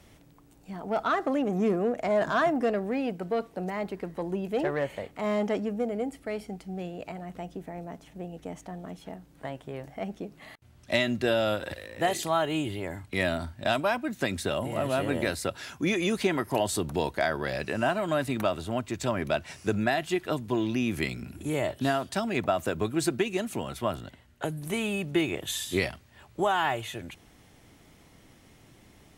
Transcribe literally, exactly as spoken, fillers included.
Yeah, well, I believe in you, and I'm going to read the book, The Magic of Believing. Terrific. And uh, you've been an inspiration to me, and I thank you very much for being a guest on my show. Thank you. Thank you. And uh, that's a lot easier. Yeah, I, I would think so. Yes, I, I would guess so. Well, you, you came across a book I read, and I don't know anything about this. I want you to tell me about it. The Magic of Believing. Yes. Now, tell me about that book. It was a big influence, wasn't it? Uh, the biggest. Yeah. Why shouldn't